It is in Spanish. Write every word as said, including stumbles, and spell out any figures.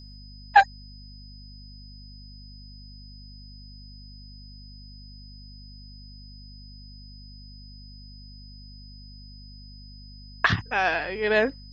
Ah, gracias.